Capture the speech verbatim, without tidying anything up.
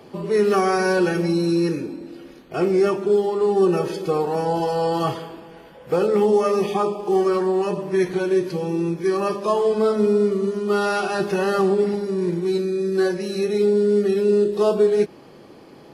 رب العالمين أم يقولون افتراه بل هو الحق من ربك لتنذر قوما ما أتاهم من نذير من قبلك